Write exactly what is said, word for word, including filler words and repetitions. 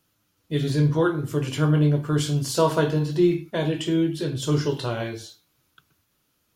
It is important for determining a person's self-identity, attitudes, and social ties.